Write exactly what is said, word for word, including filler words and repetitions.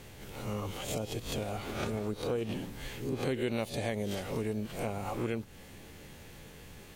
Um, I thought that uh, you know we played we played good enough to hang in there. We didn't uh, we didn't